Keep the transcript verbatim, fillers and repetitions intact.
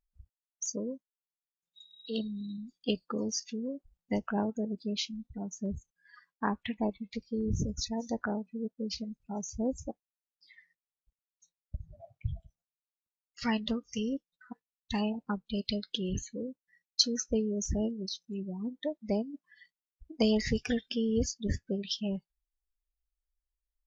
So in it goes to the crowd allocation process. After didactic is extract the crowd allocation process, find out the time updated key. So choose the user which we want, then their secret key is displayed here.